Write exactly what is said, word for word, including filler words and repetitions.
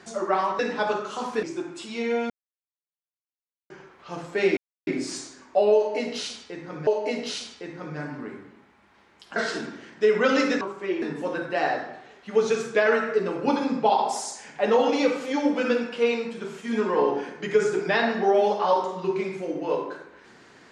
around and have a coffin. The tears, her face, all itched in her, all itched in her memory. They really did her face for the dead. He was just buried in a wooden box, and only a few women came to the funeral because the men were all out looking for work.